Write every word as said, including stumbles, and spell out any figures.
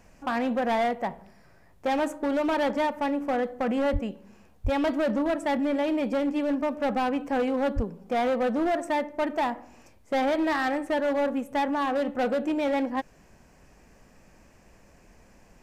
પાણી ભરાયા હતા, તેમજ સ્કૂલોમાં રજા આપવાની ફરજ પડી હતી, તેમજ વધુ વરસાદને લઈને જનજીવન પણ પ્રભાવિત થયું હતું। ત્યારે વધુ વરસાદ પડતા શહેરના આનંદ સરોવર વિસ્તારમાં આવેલ પ્રગતિ મેદાન ખાતે